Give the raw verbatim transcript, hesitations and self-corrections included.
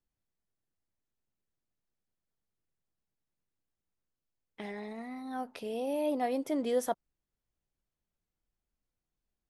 Ah, ok, no había entendido esa.